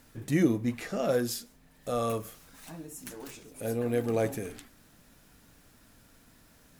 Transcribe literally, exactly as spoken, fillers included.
do because of I, listen to worship. I don't ever like to